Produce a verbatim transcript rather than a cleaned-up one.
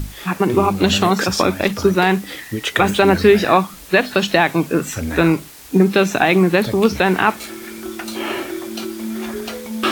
hat man überhaupt eine Chance, erfolgreich zu sein, was dann natürlich auch selbstverstärkend ist. Dann nimmt das eigene Selbstbewusstsein ab.